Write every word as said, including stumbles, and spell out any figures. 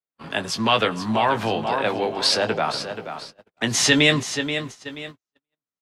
and his mother marveled at what was said about him. And Simeon, Simeon, Simeon